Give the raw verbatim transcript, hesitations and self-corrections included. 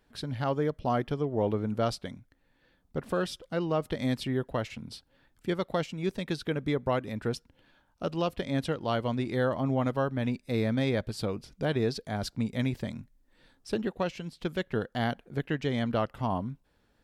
and how they apply to the world of investing. But first, I love to answer your questions. If you have a question you think is going to be of broad interest, I'd love to answer it live on the air on one of our many A M A episodes. That is, Ask Me Anything. Send your questions to Victor at victor j m dot com.